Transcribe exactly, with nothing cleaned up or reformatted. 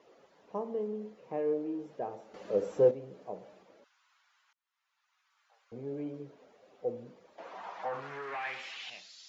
How many calories does a serving of Omurice Omurice have?